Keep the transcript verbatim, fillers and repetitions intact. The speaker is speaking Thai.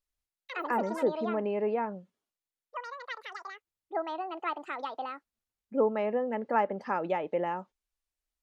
อ่านหนังสือพิมพ์วันนี้หรือยังรู้ไหมเรื่องนั้นกลายเป็นข่าวใหญ่ไปแล้วรู้ไหมเรื่องนั้นกลายเป็นข่าวใหญ่ไปแล้ว